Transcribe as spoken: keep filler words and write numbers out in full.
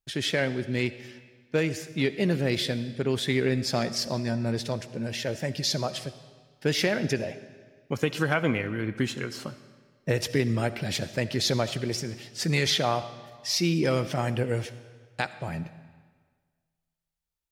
for sharing with me both your innovation, but also your insights on the Unnoticed Entrepreneur Show. Thank you so much for, for sharing today. Well, thank you for having me. I really appreciate it. It was fun. It's been my pleasure. Thank you so much for listening. Sunir Shah, C E O and founder of AppBind.